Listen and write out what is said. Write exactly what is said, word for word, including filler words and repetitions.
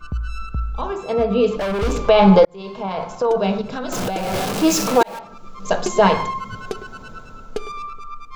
All his energy is already spent the daycare, so when he comes back, he's quite subsided.